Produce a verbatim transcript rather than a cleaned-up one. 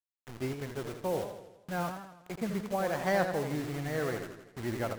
V into the soil. Now, it can be quite a hassle using an aerator. You've either got to